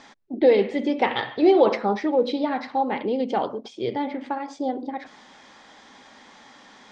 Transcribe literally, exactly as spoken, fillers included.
对，自己擀，因为我尝试过去亚超买那个饺子皮，但是发现亚超